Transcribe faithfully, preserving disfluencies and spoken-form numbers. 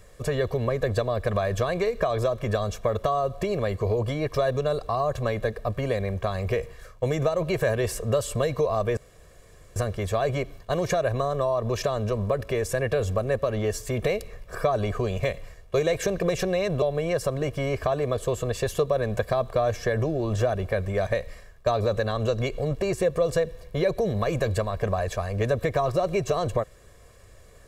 से यकम मई तक जमा करवाए जाएंगे। कागजात की जांच पड़ताल तीन मई को होगी। ट्राइब्यूनल आठ मई तक अपीलें निपटाएंगे। उम्मीदवारों की फहरिस्त दस मई को आवेदन की जाएगी। अनुशा रहमान और बुशरा अंजुम बट के सेनेटर्स बनने पर ये सीटें खाली हुई हैं। तो इलेक्शन कमीशन ने दो मई असम्बली की खाली मखसूस नशिस्तों पर इंतखाब का शेड्यूल जारी कर दिया है। कागजात नामजदगी उनतीस अप्रैल से यकम मई तक जमा करवाए जाएंगे, जबकि कागजात की जांच